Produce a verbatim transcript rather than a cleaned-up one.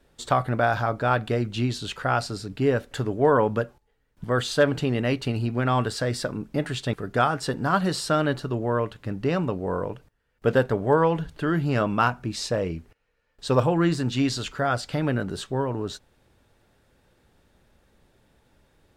It's talking about how God gave Jesus Christ as a gift to the world, but verse seventeen and eighteen, he went on to say something interesting. For God sent not his Son into the world to condemn the world, but that the world through him might be saved. So the whole reason Jesus Christ came into this world was